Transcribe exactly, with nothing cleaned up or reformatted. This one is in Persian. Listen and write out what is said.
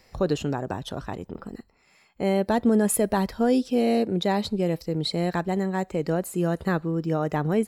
خودشون برای بچه‌ها خرید میکنن. بعد مناسبت هایی که جشن گرفته میشه قبلا انقدر تعداد زیاد نبود یا آدم های